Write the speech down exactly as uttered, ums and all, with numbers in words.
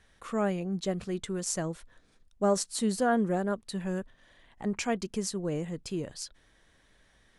crying gently to herself, whilst Suzanne ran up to her and tried to kiss away her tears.